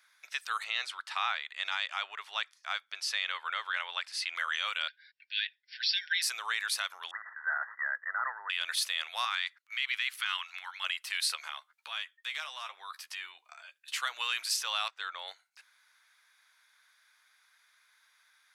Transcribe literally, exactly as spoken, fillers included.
think that their hands were tied, and I, I would have liked, I've been saying over and over again, I would like to see Mariota, but for some reason the Raiders haven't released his ass yet, and I don't really understand why. Maybe they found more money too somehow, but they got a lot of work to do. Uh, Trent Williams is still out there, Noel.